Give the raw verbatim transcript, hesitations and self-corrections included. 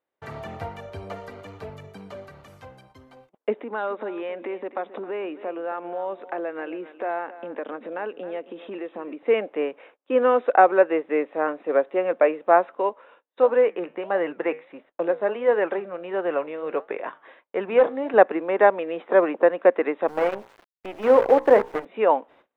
Estimados oyentes de Pars Today, saludamos al analista internacional Iñaki Gil de San Vicente, quien nos habla desde San Sebastián, el País Vasco, sobre el tema del Brexit o la salida del Reino Unido de la Unión Europea. El viernes, la primera ministra británica Theresa May pidió otra extensión